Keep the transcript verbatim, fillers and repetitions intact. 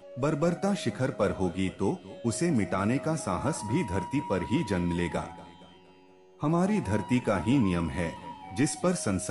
बर्बरता शिखर पर होगी तो उसे मिटाने का साहस भी धरती पर ही जन्म लेगा। हमारी धरती का ही नियम है जिस पर संसार